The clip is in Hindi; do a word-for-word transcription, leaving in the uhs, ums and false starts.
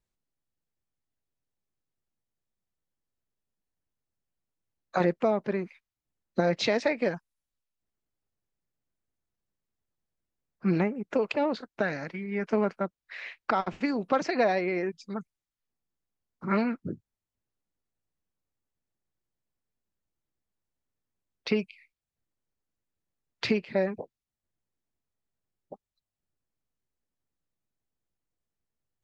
अरे बाप रे। चेस है क्या? नहीं तो क्या हो सकता है यार, ये तो मतलब काफी ऊपर से गया ये मतलब। हाँ। ठीक। ठीक है।